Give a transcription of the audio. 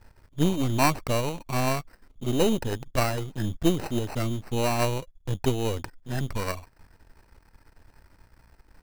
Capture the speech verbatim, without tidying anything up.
we in Moscow are elated by enthusiasm for our adored emperor.